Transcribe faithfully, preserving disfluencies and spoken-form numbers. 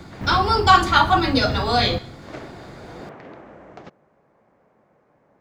เอามึงตอนเช้าคนมันเยอะนะเว้ย